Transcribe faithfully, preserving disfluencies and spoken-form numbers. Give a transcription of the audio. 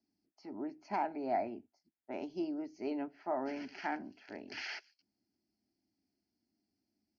to retaliate, but he was in a foreign country.